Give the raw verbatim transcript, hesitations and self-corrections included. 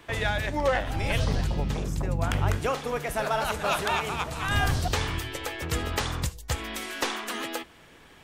Ya, ya. Él la comiste, guay. Ay, yo tuve que salvar la situación.